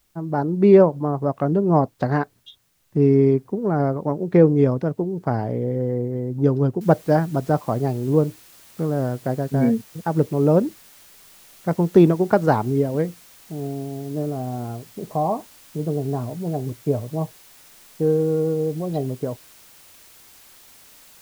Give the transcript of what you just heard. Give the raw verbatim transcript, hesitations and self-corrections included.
bán bia mà hoặc là nước ngọt chẳng hạn, thì cũng là họ cũng kêu nhiều, tức là cũng phải nhiều người cũng bật ra bật ra khỏi ngành luôn, tức là cái cái cái Ừ. áp lực nó lớn, các công ty nó cũng cắt giảm nhiều ấy. Ừ, nên là cũng khó, nhưng mà ngành nào cũng một ngành một kiểu đúng không, chứ mỗi ngành một kiểu.